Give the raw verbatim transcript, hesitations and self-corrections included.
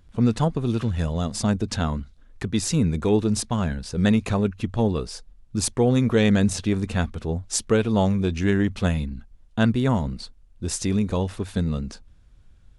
From the top of a little hill outside the town could be seen the golden spires and many-coloured cupolas, the sprawling grey immensity of the capital spread along the dreary plain, and beyond, the steely Gulf of Finland.